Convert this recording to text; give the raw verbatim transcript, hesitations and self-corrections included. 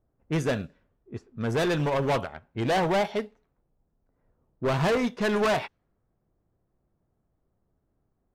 إذن ما زال الوضع إله واحد وهيكل واحد.